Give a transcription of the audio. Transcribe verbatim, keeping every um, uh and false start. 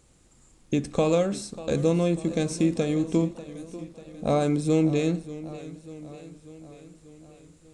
it colors. I don't know if you can see it on YouTube. I'm zoomed in.